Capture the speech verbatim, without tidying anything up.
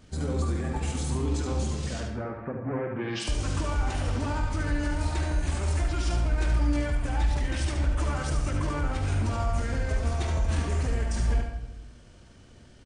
Звезды, я не чувствую звезд, когда с тобой бежишь. Что такое? Лапы. Расскажешь об этом мне в тачке. Что такое? Что такое? Лапы.